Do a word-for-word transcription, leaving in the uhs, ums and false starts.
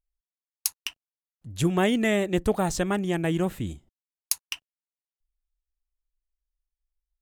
Jumaine nĩ tũgacemania Nairobi?